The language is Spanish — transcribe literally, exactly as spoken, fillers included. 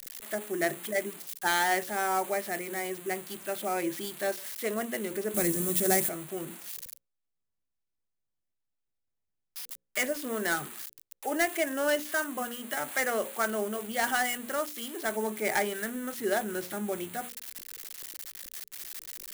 espectacular, clarificada, esa agua, esa arena es blanquita, suavecita. Tengo entendido que se parece mucho a la de Cancún. Esa es una. Una que no es tan bonita, pero cuando uno viaja adentro, sí, o sea, como que ahí en la misma ciudad no es tan bonita.